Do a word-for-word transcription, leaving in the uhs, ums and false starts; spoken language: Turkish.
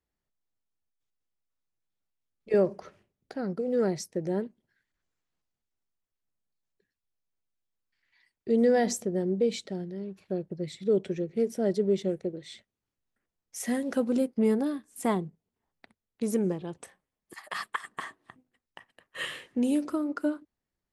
Yok. Kanka üniversiteden üniversiteden beş tane erkek arkadaşıyla oturacak. Hep sadece beş arkadaş. Sen kabul etmeyene sen. Bizim Berat. Niye kanka?